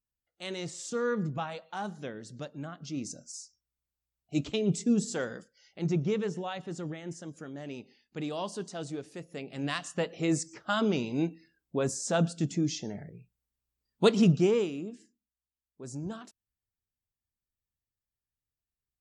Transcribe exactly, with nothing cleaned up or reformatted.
and is served by others, but not Jesus. He came to serve and to give his life as a ransom for many. But he also tells you a fifth thing, and that's that his coming was substitutionary. What he gave was not